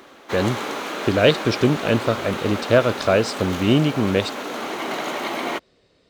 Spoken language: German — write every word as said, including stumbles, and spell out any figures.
Denn vielleicht bestimmt einfach ein elitärer Kreis von wenigen Mächtigen